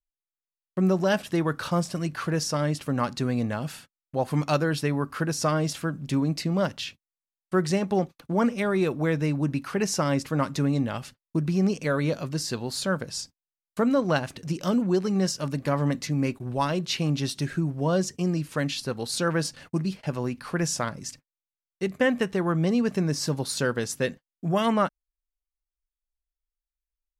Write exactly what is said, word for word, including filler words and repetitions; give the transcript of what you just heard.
From the left, they were constantly criticized for not doing enough, while from others, they were criticized for doing too much. For example, one area where they would be criticized for not doing enough would be in the area of the civil service. From the left, the unwillingness of the government to make wide changes to who was in the French civil service would be heavily criticized. It meant that there were many within the civil service that, while not